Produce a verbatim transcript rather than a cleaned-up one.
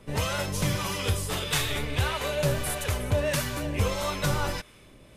Weren't you listening? Now it's too late. You're not